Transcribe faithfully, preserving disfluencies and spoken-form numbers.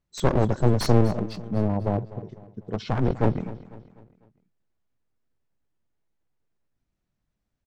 سواء لو دخلنا سينما أو شفناه مع بعض، ترشح لي فيلم إيه؟